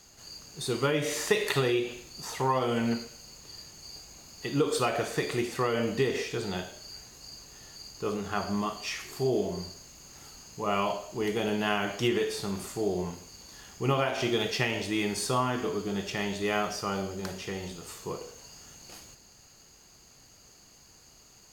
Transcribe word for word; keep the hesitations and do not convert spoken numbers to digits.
It's a very thickly thrown, it looks like a thickly thrown dish, doesn't it? Doesn't have much form. Well, we're going to now give it some form. We're not actually going to change the inside, but we're going to change the outside, and we're going to change the foot.